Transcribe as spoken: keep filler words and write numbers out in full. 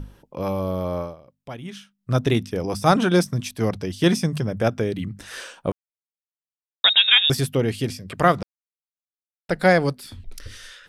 э, Париж, на третье Лос-Анджелес, на четвертое Хельсинки, на пятое Рим. Историю Хельсинки, правда? Такая вот